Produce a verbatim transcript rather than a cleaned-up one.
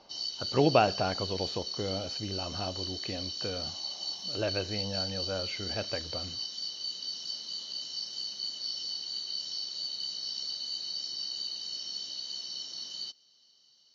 Hát próbálták az oroszok ezt villámháborúként levezényelni az első hetekben.